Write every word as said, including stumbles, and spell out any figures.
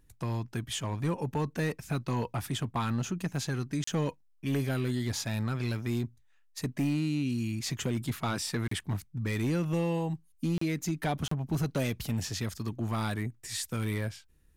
το, το επεισόδιο, οπότε θα το αφήσω πάνω σου και θα σε ρωτήσω λίγα λόγια για σένα, δηλαδή σε τι σεξουαλική φάση σε βρίσκουμε αυτή την περίοδο ή έτσι κάπως από πού θα το έπιανες εσύ αυτό το κουβάρι της ιστορίας.